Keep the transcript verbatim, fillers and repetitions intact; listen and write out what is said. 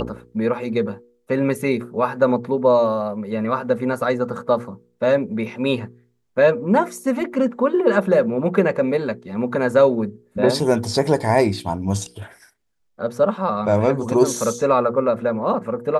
خطف بيروح يجيبها. فيلم سيف، واحدة مطلوبة، يعني واحدة في ناس عايزة تخطفها، فاهم، بيحميها. فاهم، نفس فكرة كل الأفلام، وممكن أكمل لك يعني، ممكن أزود، باشا، فاهم. ده انت شكلك عايش مع الممثل. بصراحة بأمال بحبه جدا، اتفرجت بترص. له على كل أفلامه، اه اتفرجت له